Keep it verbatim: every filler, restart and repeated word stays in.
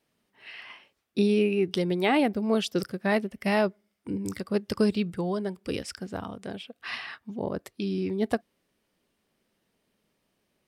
И для меня, я думаю, что это какая-то такая, какой-то такой ребенок, бы я сказала даже. Вот. И мне так